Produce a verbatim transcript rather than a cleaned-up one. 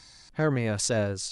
Hermia says.